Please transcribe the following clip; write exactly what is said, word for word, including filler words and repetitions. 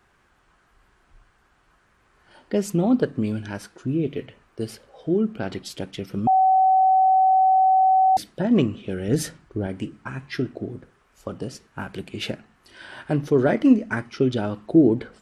Guys, now that Maven has created this whole project structure for me, pending here is to write the actual code for this application. And for writing the actual Java code